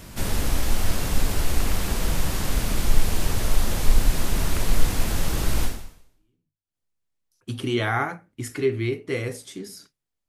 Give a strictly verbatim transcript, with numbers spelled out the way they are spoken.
E criar, escrever testes